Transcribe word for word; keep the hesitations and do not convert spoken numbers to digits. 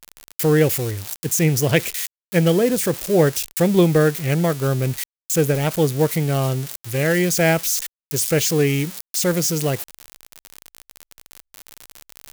For real, for real, it seems like. And the latest report from Bloomberg and Mark Gurman says that Apple is working on various apps, especially services like